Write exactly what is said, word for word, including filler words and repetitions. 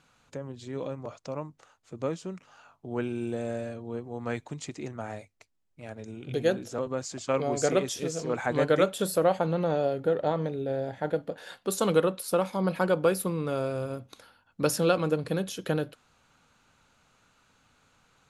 تعمل جي يو اي محترم في بايثون، وال... و- وما يكونش تقيل معاك. يعني ال- ال- بجد سواء بقى السي شارب ما والسي اس جربتش اس ما والحاجات دي. جربتش الصراحة ان انا جر... اعمل آه، حاجة ب... بص انا جربت الصراحة اعمل حاجة ببايثون، آه، بس لا ما ده ما كانتش كانت